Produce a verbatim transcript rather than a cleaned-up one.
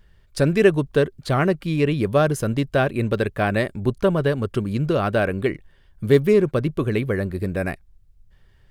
சந்திரகுப்தர் சாணக்கியரை எவ்வாறு சந்தித்தார் என்பதற்கான புத்தமத மற்றும் இந்து ஆதாரங்கள் வெவ்வேறு பதிப்புகளை வழங்குகின்றன.